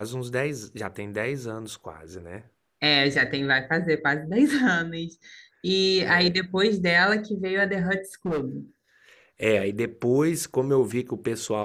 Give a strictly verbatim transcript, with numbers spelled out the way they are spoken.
Faz uns dez, já tem dez anos quase, né? É, já tem, vai fazer quase dez anos. E aí É. depois dela que veio a The Hut Club. É, aí depois, como eu vi que o pessoal